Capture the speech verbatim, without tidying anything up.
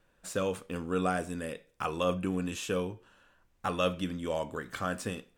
myself and realizing that I love doing this show. I love giving you all great content.